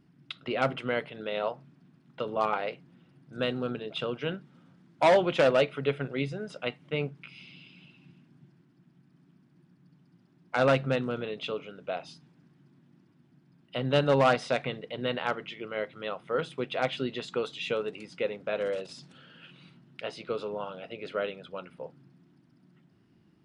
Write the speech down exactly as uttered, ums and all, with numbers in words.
The Average American Male, The Lie, Men, Women, and Children, all of which I like for different reasons. I think I like Men, Women, and Children the best. And then The Lie second, and then Average American Male first, which actually just goes to show that he's getting better as, as he goes along. I think his writing is wonderful.